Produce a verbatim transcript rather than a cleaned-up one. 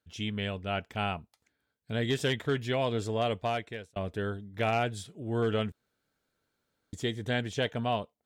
gmail dot com. And I guess I encourage you all, there's a lot of podcasts out there. God's Word. Un- you take the time to check them out.